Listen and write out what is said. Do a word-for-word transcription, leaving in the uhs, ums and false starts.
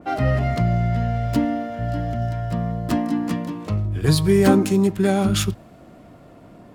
Лесбиянки не пляшут,